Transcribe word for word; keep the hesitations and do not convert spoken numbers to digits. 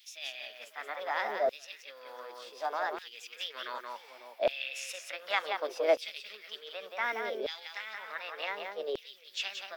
che stanno arrivando, ad esempio ci sono anche che scrivono eh, se prendiamo in considerazione gli ultimi vent'anni Lautaro non è neanche nei primi cento